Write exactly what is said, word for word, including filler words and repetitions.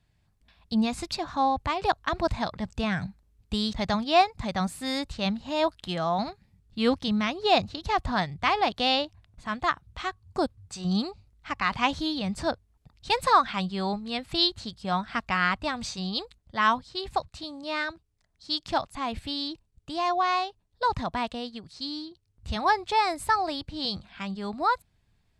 一年四七號拜六暗晡頭六點，喺台東縣台東市天后宮，由金滿演戲劇團帶來嘅三大拍骨精客家大戲演出，現場還有免費提供客家點心、老戲服體驗、戲曲彩繪、D I Y、老頭擺嘅遊戲、填問卷送禮品，還有麼